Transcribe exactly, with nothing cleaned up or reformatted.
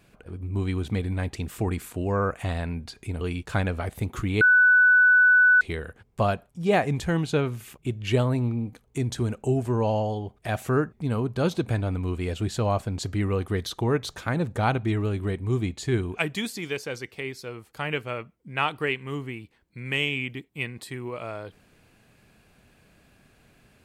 The movie was made in nineteen forty-four and, you know, he kind of, I think, created here. But yeah, in terms of it gelling into an overall effort, you know, it does depend on the movie. As we so often, to be a really great score, it's kind of got to be a really great movie too. I do see this as a case of kind of a not great movie made into a